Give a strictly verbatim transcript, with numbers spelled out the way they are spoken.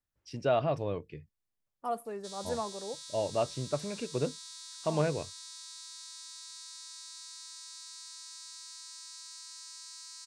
진짜 하나 더 넣어볼게. 알았어, 이제 어, 마지막으로. 어, 나 지금 딱 생각했거든? 한번 어. 해봐.